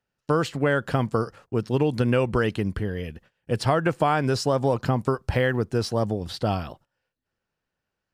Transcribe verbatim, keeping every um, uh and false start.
First wear comfort with little to no break-in period. It's hard to find this level of comfort paired with this level of style.